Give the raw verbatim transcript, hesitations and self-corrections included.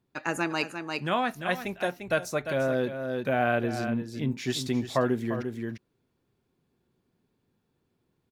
As I'm like, as I'm like, no, I, th- no, I think that I think that's, that's like that's a, like a that is an interesting, interesting part of your part of your